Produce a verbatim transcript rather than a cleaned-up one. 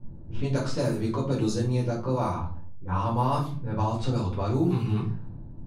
Tak se vykope do země taková jáma válcového tvaru. Mm-hmm.